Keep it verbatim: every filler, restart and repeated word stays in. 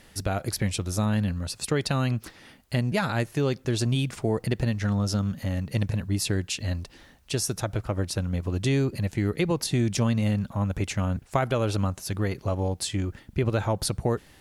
It's about experiential design and immersive storytelling. And yeah, I feel like there's a need for independent journalism and independent research and just the type of coverage that I'm able to do. And if you're able to join in on the Patreon, five dollars a month is a great level to be able to help support